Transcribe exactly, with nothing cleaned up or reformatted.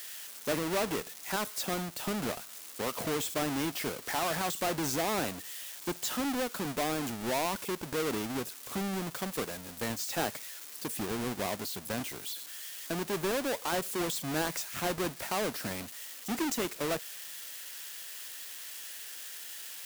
Like a rugged, half-ton Tundra, workhorse by nature, powerhouse by design, the Tundra combines raw capability with premium comfort and advanced tech to fuel your wildest adventures. And with the available iForce Max hybrid powertrain, you can take electric